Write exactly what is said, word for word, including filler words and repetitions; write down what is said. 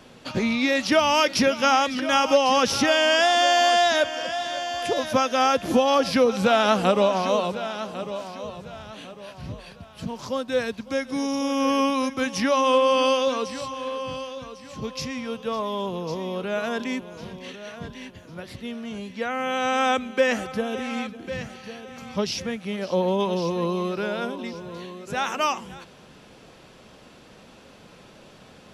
یه جا که غم نباشه تو فقط فاش و زهرا، تو خودت بگو به جز تو کیو داره علی. وقتی میگم بهتری خوش بگی آره علی. زهرا